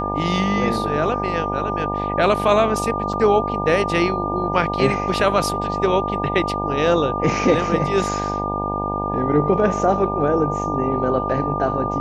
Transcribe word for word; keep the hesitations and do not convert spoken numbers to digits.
Isso, Lembro. ela mesmo, ela mesmo. Ela falava sempre de The Walking Dead, aí o, o Marquinhos ele puxava assunto de The Walking Dead com ela. Lembra disso? Eu conversava com ela de cinema, ela perguntava de